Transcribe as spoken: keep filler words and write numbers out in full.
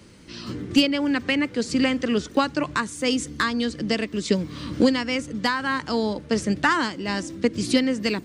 Tiene una pena que oscila entre los cuatro a seis años de reclusión. Una vez dada o presentada las peticiones de la